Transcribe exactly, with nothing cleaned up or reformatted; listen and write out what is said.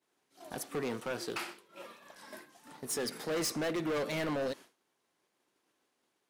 That's pretty impressive. It says place Mega Grow animal